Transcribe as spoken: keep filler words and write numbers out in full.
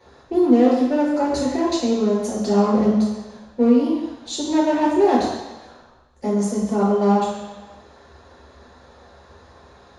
You know you would have got to her chamber and sat down, and we should never have met." Ernestine thought aloud.